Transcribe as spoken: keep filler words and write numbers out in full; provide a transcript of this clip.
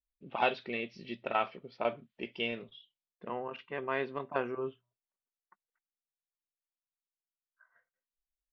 vários clientes de tráfego, sabe? Pequenos. Então, acho que é mais vantajoso.